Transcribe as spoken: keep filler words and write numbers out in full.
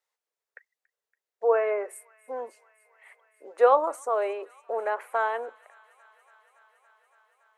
Pues, mm, yo soy una fan